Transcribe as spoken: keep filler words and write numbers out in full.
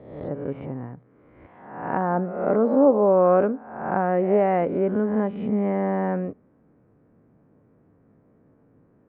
přerušené. Rozhovor je jednoznačně